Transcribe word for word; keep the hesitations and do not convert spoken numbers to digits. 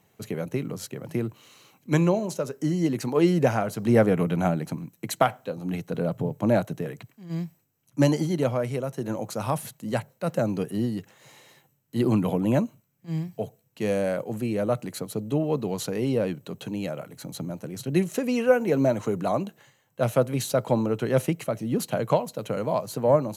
Så skrev jag en till och så skrev jag en till. Men någonstans i, liksom, och i det här så blev jag då den här liksom, experten som du hittade där på, på nätet, Erik. Mm. Men i det har jag hela tiden också haft hjärtat ändå i, i underhållningen. Mm. Och, eh, och velat liksom. Så då och då så är jag ute och turnerar liksom, som mentalist. Och det förvirrar en del människor ibland. Därför att vissa kommer och tror, jag fick faktiskt just här i Karlstad tror jag det var. Så var det någon